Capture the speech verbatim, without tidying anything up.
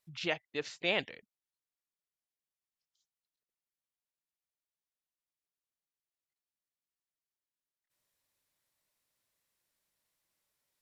objective standard.